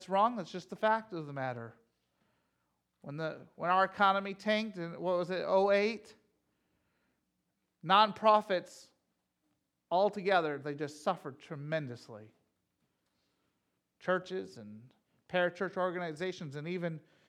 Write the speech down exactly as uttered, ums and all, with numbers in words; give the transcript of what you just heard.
wrong. That's just the fact of the matter. When the when our economy tanked in, what was it, oh eight? Nonprofits altogether, they just suffered tremendously. Churches and parachurch organizations and even